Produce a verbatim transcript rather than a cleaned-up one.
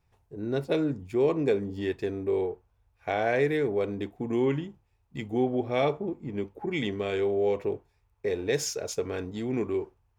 natal jongal jiyeten ɗo hayre wande kuɗoli ɗi gobu haako ina kurli mayo woto e less asaman ƴiwnuɗo